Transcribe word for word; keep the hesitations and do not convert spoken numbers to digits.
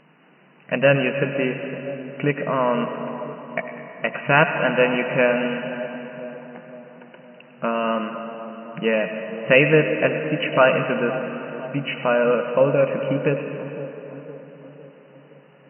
And then you simply click on accept, and then you can um, yeah, save it as a speech file into the speech file folder to keep it.